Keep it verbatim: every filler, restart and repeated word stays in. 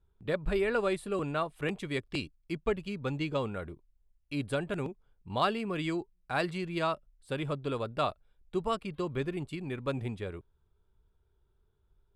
డబ్బై ఏళ్ల వయసులో ఉన్న ఫ్రెంచ్ వ్యక్తి ఇప్పటికీ బందీగా ఉన్నాడు, ఈ జంటను మాలి మరియు అల్జీరియా సరిహద్దుల వద్ద తుపాకీతో బెదిరించి నిర్బంధించారు.